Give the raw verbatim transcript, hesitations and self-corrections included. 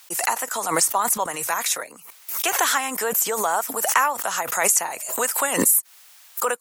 Ethical and responsible manufacturing. Get the high-end goods you'll love without the high price tag with Quince. Go to